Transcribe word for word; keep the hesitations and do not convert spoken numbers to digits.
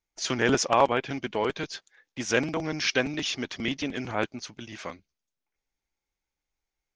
Redaktionelles Arbeiten bedeutet, die Sendungen ständig mit Medieninhalten zu beliefern.